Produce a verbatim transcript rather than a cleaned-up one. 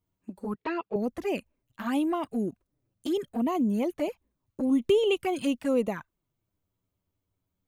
ᱜᱚᱴᱟ ᱚᱛ ᱨᱮ ᱟᱭᱢᱟ ᱩᱯ ! ᱤᱧ ᱚᱱᱟ ᱧᱮᱞᱛᱮ ᱩᱞᱴᱤᱭ ᱞᱮᱠᱟᱧ ᱟᱹᱭᱠᱟᱹᱣ ᱮᱫᱟ ᱾